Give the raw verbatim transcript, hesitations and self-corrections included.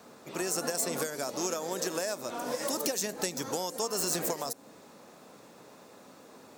Empresa dessa envergadura, onde leva tudo que a gente tem de bom, todas as informações